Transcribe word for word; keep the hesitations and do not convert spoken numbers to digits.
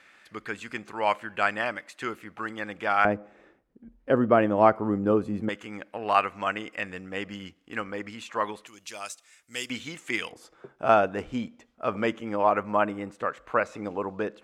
because you can throw off your dynamics too. If you bring in a guy, everybody in the locker room knows he's making a lot of money, and then maybe, you know, maybe he struggles to adjust. Maybe he feels uh, the heat of making a lot of money and starts pressing a little bit,